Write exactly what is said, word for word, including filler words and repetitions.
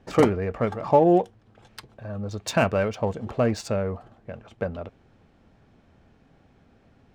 through the appropriate hole, and there's a tab there which holds it in place, so again just bend that